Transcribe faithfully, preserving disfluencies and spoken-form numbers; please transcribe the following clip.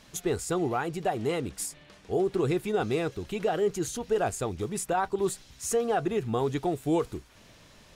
Suspensão Ride Dynamics, outro refinamento que garante superação de obstáculos sem abrir mão de conforto.